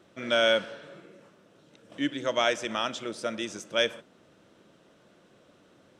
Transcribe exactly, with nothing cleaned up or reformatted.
Äh, üblicherweise im Anschluss an dieses Treffen